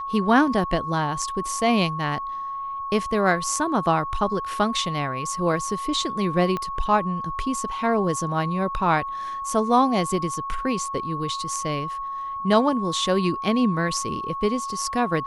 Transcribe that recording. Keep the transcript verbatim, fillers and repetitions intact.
He wound up at last with saying that, if there are some of our public functionaries who are sufficiently ready to pardon a piece of heroism on your part, so long as it is a priest that you wish to save, no one will show you any mercy if it is discovered